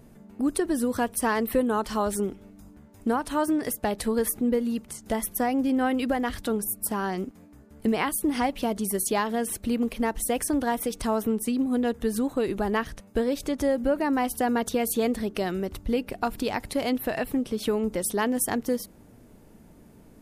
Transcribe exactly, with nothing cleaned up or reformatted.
Gute Besucherzahlen für Nordhausen. Nordhausen ist bei Touristen beliebt, das zeigen die neuen Übernachtungszahlen. Im ersten Halbjahr dieses Jahres blieben knapp sechsunddreißigtausendsiebenhundert Besuche über Nacht, berichtete Bürgermeister Matthias Jendricke mit Blick auf die aktuellen Veröffentlichungen des Landesamtes